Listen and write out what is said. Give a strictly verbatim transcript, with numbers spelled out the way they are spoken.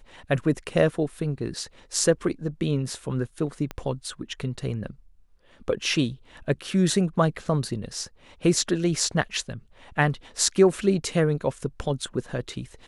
and with careful fingers separate the beans from the filthy pods which contain them. But she, accusing my clumsiness, hastily snatched them, and, skilfully tearing off the pods with her teeth,